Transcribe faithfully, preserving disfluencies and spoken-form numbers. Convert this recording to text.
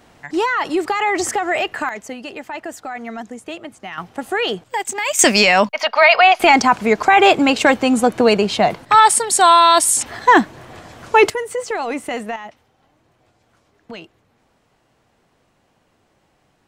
Yeah, you've got our Discover It card, so you get your FICO score and your monthly statements now for free. That's nice of you. It's a great way to stay on top of your credit and make sure things look the way they should. Awesome sauce. Huh. My twin sister always says that. Wait.